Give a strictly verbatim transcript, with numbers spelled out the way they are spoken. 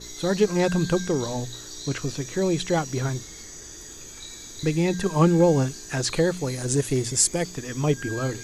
Sergeant Latham took the roll, which was securely strapped behind, began to unroll it as carefully as if he suspected it might be loaded.